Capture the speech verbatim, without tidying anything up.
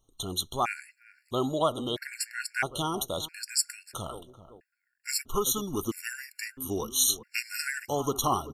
Terms apply. Learn more at american express dot com slash business card. Person with a very deep voice. All the time.